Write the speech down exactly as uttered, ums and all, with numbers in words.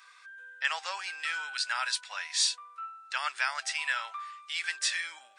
And although he knew it was not his place, Don Valentino, even to